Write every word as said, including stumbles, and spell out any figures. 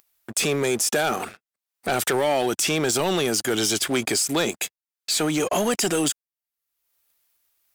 teammates down. After all, a team is only as good as its weakest link, so you owe it to those